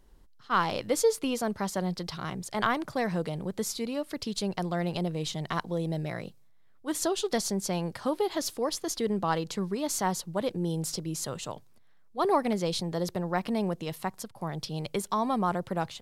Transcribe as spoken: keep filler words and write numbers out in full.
Hi, this is These Unprecedented Times, and I'm Claire Hogan with the Studio for Teaching and Learning Innovation at William and Mary. With social distancing, COVID has forced the student body to reassess what it means to be social. One organization that has been reckoning with the effects of quarantine is Alma Mater Productions.